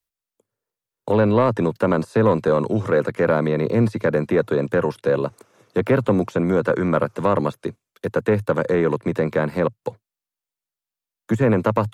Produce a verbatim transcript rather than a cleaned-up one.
Olen laatinut tämän selonteon uhreilta keräämieni ensikäden tietojen perusteella, ja kertomuksen myötä ymmärrätte varmasti, että tehtävä ei ollut mitenkään helppo. Kyseinen tapahtuma